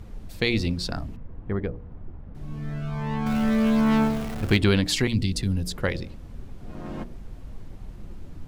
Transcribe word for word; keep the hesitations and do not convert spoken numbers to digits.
phasing sound. Here we go. If we do an extreme detune, it's crazy.